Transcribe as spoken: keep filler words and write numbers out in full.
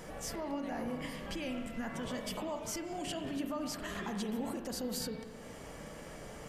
Słowo daję. Piękna to rzecz. Chłopcy muszą być w wojsku, a dziewuchy to są super.